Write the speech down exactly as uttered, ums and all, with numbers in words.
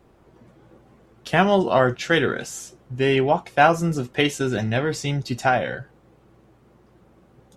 Camels are traitorous; they walk thousands of paces and never seem to tire.